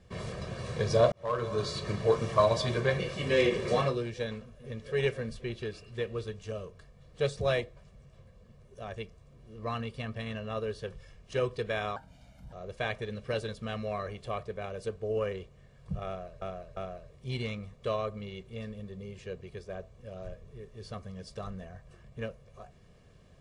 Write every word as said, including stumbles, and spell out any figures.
Is that part of this important policy debate? He made one allusion in three different speeches that was a joke. Just like I think the Romney campaign and others have joked about uh, the fact that in the president's memoir he talked about as a boy uh, uh, uh, eating dog meat in Indonesia because that uh, is something that's done there. You know,